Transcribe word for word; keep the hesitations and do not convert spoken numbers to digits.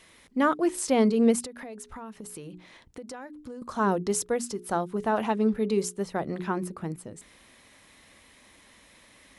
Notwithstanding Mister Craig's prophecy, the dark blue cloud dispersed itself without having produced the threatened consequences.